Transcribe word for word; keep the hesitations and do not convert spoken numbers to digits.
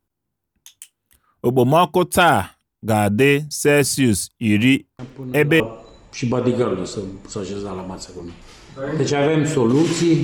Okpomọkụ taa ga-adị Celsius iri ebe și bodyguard să să ajungă la masă. Deci avem soluții